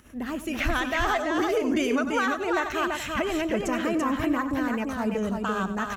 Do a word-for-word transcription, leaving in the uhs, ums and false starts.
ได้สิคะได้ยินดีมากๆเลยล่ะค่ะถ้าอย่างนั้นเดี๋ยวจะให้น้องพนักงานเนี่ยคอยเดินตามนะคะ